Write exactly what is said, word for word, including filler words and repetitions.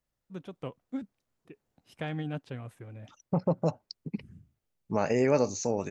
ちょっと、うって控えめになっちゃいますよね。まあ、英語だとそう